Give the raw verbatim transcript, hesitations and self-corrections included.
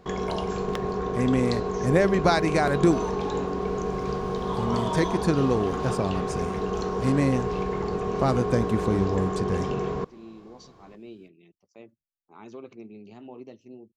Amen. And everybody got to do it. Amen. Take it to the Lord. That's all I'm saying. Amen. Father, thank you for your word today. الوسط عالميا، يعني انت فاهم. انا عايز اقول لك ان بلينجهام مواليد ألفين